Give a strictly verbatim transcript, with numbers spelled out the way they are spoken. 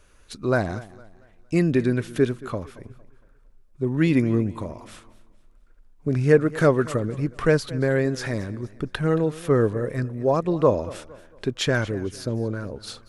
laugh ended in a fit of coughing, the reading-room cough. When he had recovered from it, he pressed Marian's hand with paternal fervor and waddled off to chatter with someone else.